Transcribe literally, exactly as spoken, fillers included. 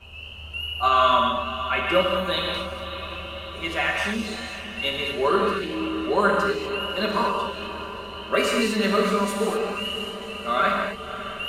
Um, I don't think his actions and his words warranted an apology. Racing is an emotional sport, all right?